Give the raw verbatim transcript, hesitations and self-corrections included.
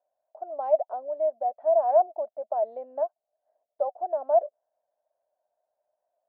যখন মায়ের আঙুলের ব্যথার আরাম করতে পারলেন না, তখন আমার